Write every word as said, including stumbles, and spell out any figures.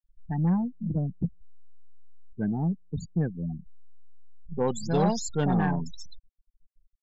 Canal dret. Canal esquerre. Tots dos canals.